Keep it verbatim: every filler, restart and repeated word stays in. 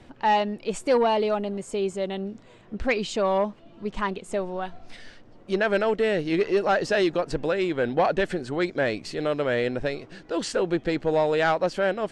Um, it's still early on in the season, and I'm pretty sure we can get silverware. You never know, dear. You, like I say, you've got to believe, and what a difference a week makes, you know what I mean? I think there'll still be people all out, that's fair enough.